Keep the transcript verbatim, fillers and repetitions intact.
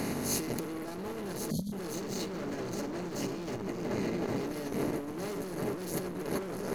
se programó una segunda sesión a la semana siguiente en el United Western Recorder